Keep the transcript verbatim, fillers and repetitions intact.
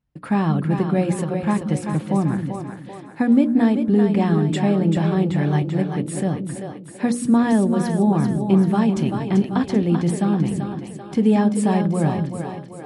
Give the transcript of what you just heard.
The crowd with the grace of a practiced performer, her midnight blue gown trailing behind her like liquid silk. Her smile was warm, inviting, and utterly disarming to the outside world.